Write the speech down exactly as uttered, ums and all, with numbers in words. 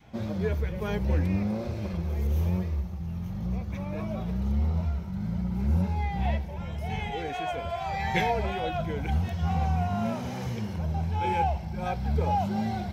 Kabila fekk baay Paul. Oui, c'est ça. Oh, les gueules. Ah putain.